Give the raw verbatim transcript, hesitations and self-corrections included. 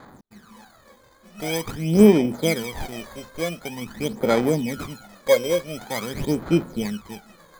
Ну, хорошие ассистенты, мы все втроем очень полезные, хорошие ассистенты.